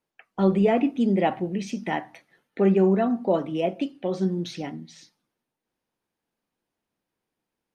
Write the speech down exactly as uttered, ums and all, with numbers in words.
El diari tindrà publicitat, però hi haurà un codi ètic pels anunciants.